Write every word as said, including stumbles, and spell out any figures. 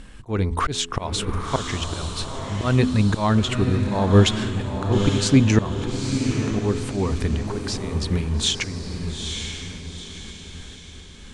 According crisscrossed with cartridge belts, abundantly garnished with revolvers, and copiously drunk, poured forth into Quicksand's main street.